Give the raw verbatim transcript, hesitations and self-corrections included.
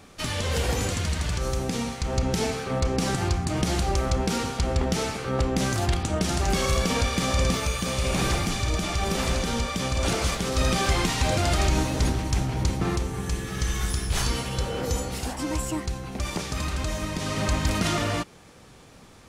行きましょう。